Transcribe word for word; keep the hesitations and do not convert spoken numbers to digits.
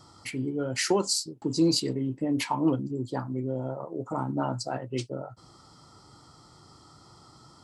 是一个说辞，普京写的一篇长文，就讲这个乌克兰呢，在这个